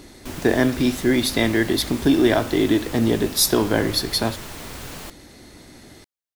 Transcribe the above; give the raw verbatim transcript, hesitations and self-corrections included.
The M P three standard is completely outdated, and yet it's still very successful.